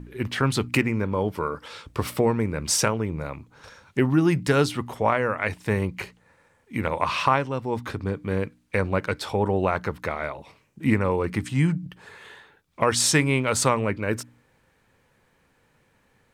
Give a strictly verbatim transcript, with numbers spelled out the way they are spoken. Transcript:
in terms of getting them over, performing them, selling them, it really does require, I think, you know, a high level of commitment and like a total lack of guile. You know, like if you are singing a song like Nights